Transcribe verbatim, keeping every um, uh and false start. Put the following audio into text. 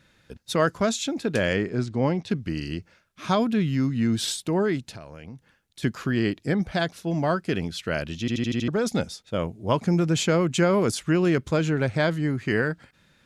So our question today is going to be, how do you use storytelling to create impactful marketing strategy for your business? So welcome to the show, Joe. It's really a pleasure to have you here.